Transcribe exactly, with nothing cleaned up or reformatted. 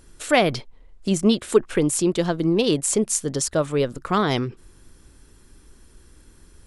Fred, these neat footprints seem to have been made since the discovery of the crime.